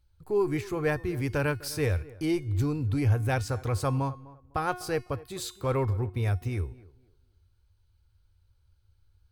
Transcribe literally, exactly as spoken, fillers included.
को विश्वव्यापी वितरक सेयर एक जुन दुई हजार सत्रसम्म पाँच सय पच्चिस करोड रुपियाँ थियो।